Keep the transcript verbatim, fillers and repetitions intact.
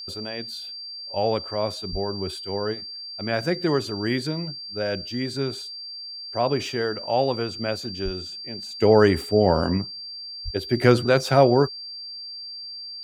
resonates all across the board with story. I mean, I think there was a reason that Jesus probably shared all of his messages in story form. It's because that's how we're